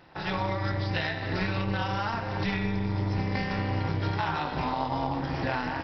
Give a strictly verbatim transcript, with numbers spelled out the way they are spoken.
George, that will not do. I wanna die.